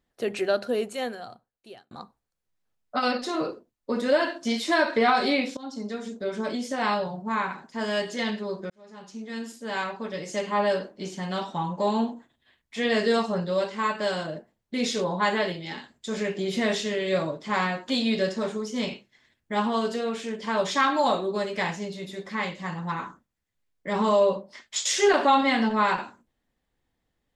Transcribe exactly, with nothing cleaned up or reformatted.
就值得推荐的点吗？呃，就我觉得的确比较异域风情，就是比如说伊斯兰文化，它的建筑，比如说像清真寺啊，或者一些它的以前的皇宫之类的，就有很多它的历史文化在里面，就是的确是有它地域的特殊性。然后就是它有沙漠，如果你感兴趣去看一看的话，然后吃的方面的话。